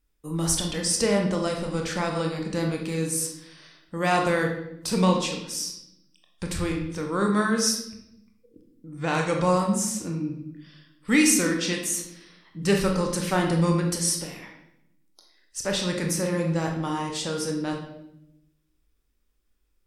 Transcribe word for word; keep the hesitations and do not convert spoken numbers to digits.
You must understand the life of a traveling academic is rather tumultuous. Between the rumors, vagabonds, and research, it's difficult to find a moment to spare. Especially considering that my chosen method